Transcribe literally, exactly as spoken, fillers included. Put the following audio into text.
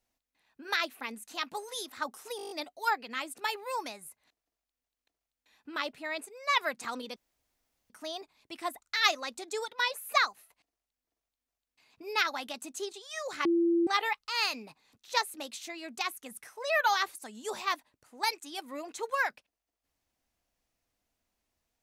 My friends can't believe how clean and organized my room is. My parents never tell me to clean because I like to do it myself. Now I get to teach you how to letter N. Just make sure your desk is cleared off so you have plenty of room to work.